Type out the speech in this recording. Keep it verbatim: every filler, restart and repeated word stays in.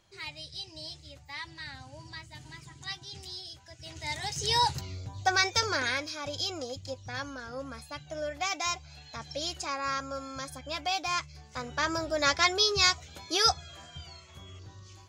Hari ini kita mau masak-masak lagi nih, ikutin terus yuk. Teman-teman, hari ini kita mau masak telur dadar, tapi cara memasaknya beda, tanpa menggunakan minyak. Yuk!